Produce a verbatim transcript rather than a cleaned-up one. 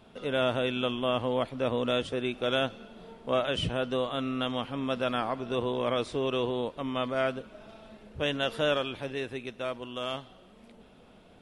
لا إله إلا الله وحده لا شريك له وأشهد أن محمدا عبده ورسوله أما بعد فإن خير الحديث كتاب الله